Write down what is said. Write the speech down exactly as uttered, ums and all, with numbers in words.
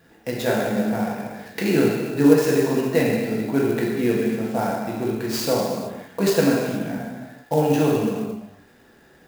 È già la mia parte. Che io devo essere contento di quello che Dio mi fa fare, di quello che sono. Questa mattina ho un giorno